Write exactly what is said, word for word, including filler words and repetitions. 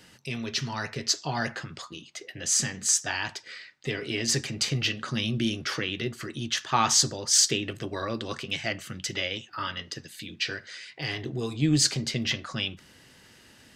in which markets are complete, in the sense that there is a contingent claim being traded for each possible state of the world looking ahead from today on into the future, and we'll use contingent claim